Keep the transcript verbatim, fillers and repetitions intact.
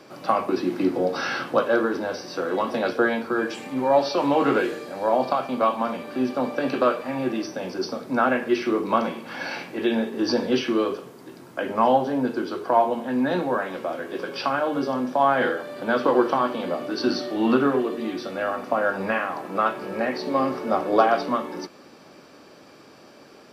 talk with you people, whatever is necessary. One thing I was very encouraged, you are all so motivated, and we're all talking about money. Please don't think about any of these things. It's not an issue of money. It is an issue of acknowledging that there's a problem and then worrying about it. If a child is on fire, and that's what we're talking about, this is literal abuse, and they're on fire now, not next month, not last month. It's